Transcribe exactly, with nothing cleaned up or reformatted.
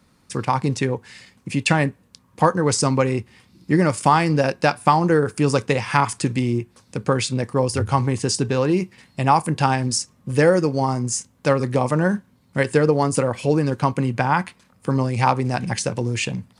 we're talking to, if you try and partner with somebody, you're going to find that that founder feels like they have to be the person that grows their company to stability. And oftentimes they're the ones that are the governor, right? They're the ones that are holding their company back from really having that next evolution.